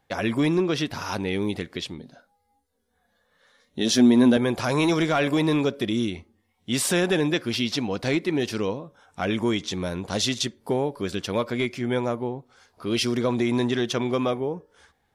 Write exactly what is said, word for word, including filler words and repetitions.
알고 있는 것이 다 내용이 될 것입니다. 예수를 믿는다면 당연히 우리가 알고 있는 것들이 있어야 되는데 그것이 있지 못하기 때문에 주로 알고 있지만 다시 짚고 그것을 정확하게 규명하고 그것이 우리 가운데 있는지를 점검하고